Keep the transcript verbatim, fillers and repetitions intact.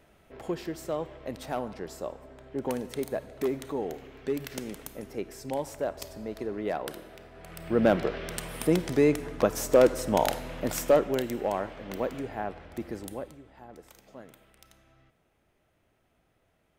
Push yourself and challenge yourself. You're going to take that big goal, big dream, and take small steps to make it a reality. Remember, think big, but start small. And start where you are and what you have, because what you have is plenty.